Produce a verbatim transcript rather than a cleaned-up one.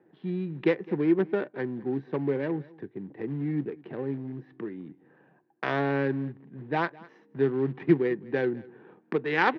He gets away with it and goes somewhere else to continue the killing spree. And that's the road they went down. But the